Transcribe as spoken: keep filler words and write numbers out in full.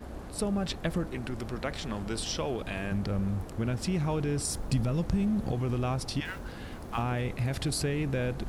so much effort into the production of this show, and um, when I see how it is developing over the last year, I have to say that